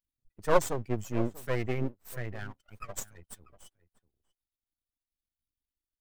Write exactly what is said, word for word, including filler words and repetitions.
It also gives you fade in, fade out and crossfade tools.